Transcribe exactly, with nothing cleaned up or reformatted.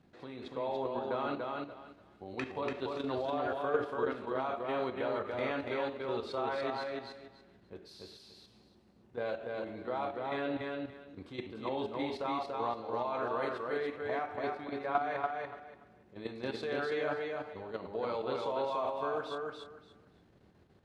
Clean skull when we're done. done. When we put this in the water first, we're going to drop in. We've got our pan built to the sides. It's that, that we can drop in and keep the nose piece out, run the water right straight halfway through the eye. And in this area, and we're going to boil this all off first.